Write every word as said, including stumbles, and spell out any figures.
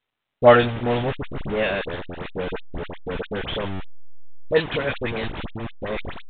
Starting more than one percent? Yeah, there's some interesting instances.